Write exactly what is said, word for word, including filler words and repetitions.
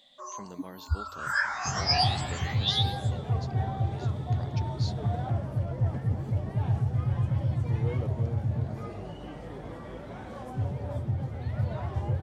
from the Mars Volta has been invested in these projects.